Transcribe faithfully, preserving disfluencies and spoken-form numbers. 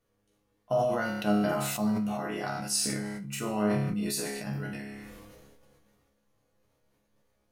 all wrapped up in a fun party atmosphere, joy, music, and renewed.